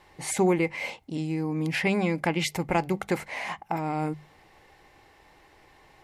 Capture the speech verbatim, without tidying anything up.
соли и уменьшению количества продуктов